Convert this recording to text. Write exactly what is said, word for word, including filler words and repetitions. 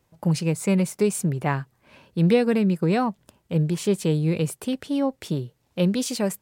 공식 에스엔에스도 있습니다. 인별그램이고요. 엠비씨 제이유에스티팝, 엠비씨 저스트